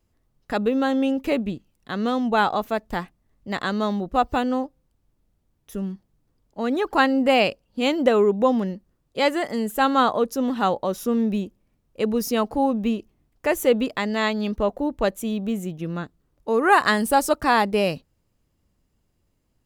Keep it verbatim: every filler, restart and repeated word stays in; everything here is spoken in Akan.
kabima bi amambu a ɔfata na amambu papa no tum. Onye kwan dɛ hɛn dawurubɔ mu yɛdze nsɛm a otum haw ɔsom bi, ebusuakuw bi, kasa bi anaa nyimpakuw pɔtee bi dzi dwuma. Owura Ansa so kaa dɛ,